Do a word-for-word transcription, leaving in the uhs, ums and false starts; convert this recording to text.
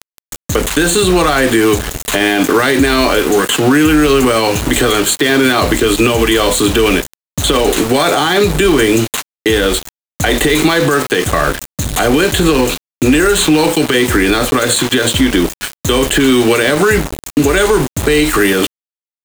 But this is what I do, and right now it works really, really well because I'm standing out because nobody else is doing it. So what I'm doing is I take my birthday card. I went to the nearest local bakery, and that's what I suggest you do. Go to whatever whatever bakery is